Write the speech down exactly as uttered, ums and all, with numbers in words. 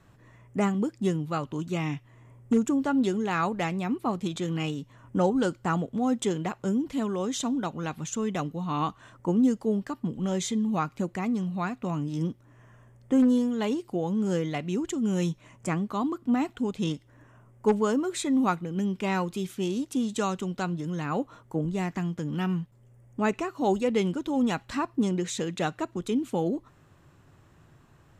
Đang bước dần vào tuổi già, nhiều trung tâm dưỡng lão đã nhắm vào thị trường này, nỗ lực tạo một môi trường đáp ứng theo lối sống độc lập và sôi động của họ, cũng như cung cấp một nơi sinh hoạt theo cá nhân hóa toàn diện. Tuy nhiên, lấy của người lại biếu cho người, chẳng có mất mát thua thiệt. Cùng với mức sinh hoạt được nâng cao, chi phí chi cho trung tâm dưỡng lão cũng gia tăng từng năm. Ngoài các hộ gia đình có thu nhập thấp nhận được sự trợ cấp của chính phủ,